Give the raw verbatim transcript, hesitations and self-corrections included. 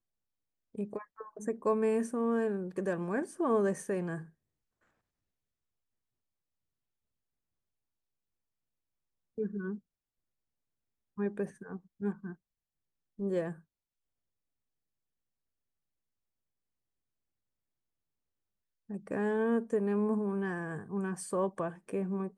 ¿Y cuándo se come eso el- de almuerzo o de cena? Ujú. Muy pesado. Ajá. Ya. Acá tenemos una, una sopa que es muy